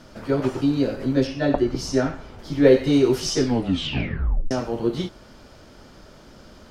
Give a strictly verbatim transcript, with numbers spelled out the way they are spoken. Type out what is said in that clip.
Un cœur de prix imaginal des lycéens qui lui a été officiellement dit un vendredi.